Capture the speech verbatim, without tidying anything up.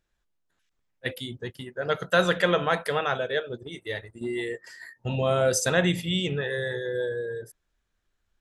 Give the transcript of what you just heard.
اكيد اكيد، انا كنت عايز اتكلم معاك كمان على ريال مدريد. يعني دي هم السنه دي في